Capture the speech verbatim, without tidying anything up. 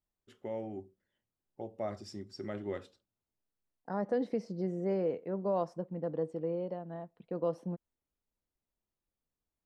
Qual, qual parte, assim, você mais gosta? Ah, é tão difícil dizer. Eu gosto da comida brasileira, né? Porque eu gosto muito.